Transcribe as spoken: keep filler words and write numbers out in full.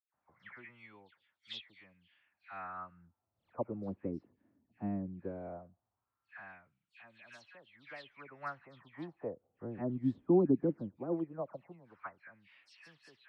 including New York, Michigan, um, a couple more states. And, uh, uh, and, and I said, you guys were the ones that introduced it. Right. And you saw the difference. Why would you not continue the fight? And since it's